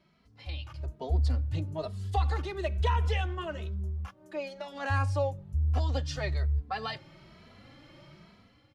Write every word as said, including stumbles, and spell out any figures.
Pink. The bullets are pink, motherfucker! Give me the goddamn money! Okay, you know what, asshole? Pull the trigger. My life